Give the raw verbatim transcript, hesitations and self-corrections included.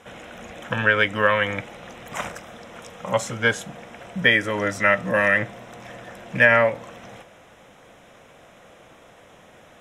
from really growing. Also, this basil is not growing. Now,